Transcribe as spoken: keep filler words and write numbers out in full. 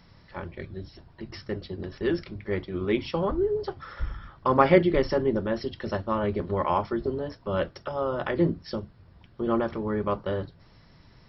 contract this extension this is. Congratulations. Um, I had you guys send me the message because I thought I'd get more offers than this, but uh, I didn't, so we don't have to worry about that.